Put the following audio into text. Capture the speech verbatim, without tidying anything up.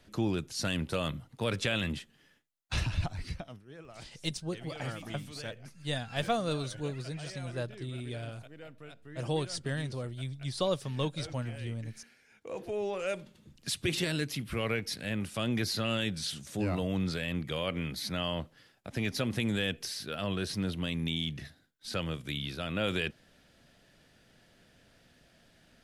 cool at the same time. Quite a challenge. I've realized it's what, what I, I, I, yeah. I found that was what was interesting was that the uh, that whole experience, where you you saw it from Loki's point of view, and it's well, for uh, specialty products and fungicides for yeah. lawns and gardens. Now, I think it's something that our listeners may need. Some of these, I know that